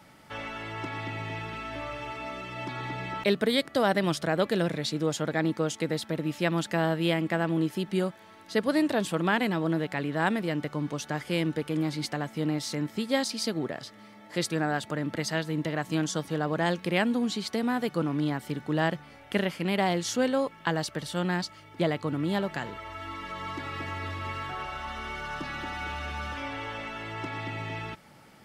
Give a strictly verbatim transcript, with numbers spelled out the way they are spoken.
El proyecto ha demostrado que los residuos orgánicos que desperdiciamos cada día en cada municipio se pueden transformar en abono de calidad mediante compostaje en pequeñas instalaciones sencillas y seguras, gestionadas por empresas de integración sociolaboral, creando un sistema de economía circular que regenera el suelo, a las personas y a la economía local.